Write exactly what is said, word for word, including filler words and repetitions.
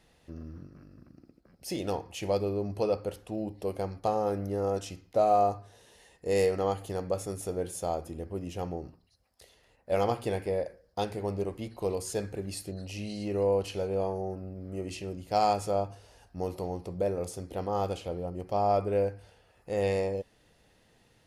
Mm, sì, no, ci vado un po' dappertutto, campagna, città, è una macchina abbastanza versatile. Poi diciamo, è una macchina che anche quando ero piccolo ho sempre visto in giro, ce l'aveva un mio vicino di casa, molto molto bella, l'ho sempre amata, ce l'aveva mio padre.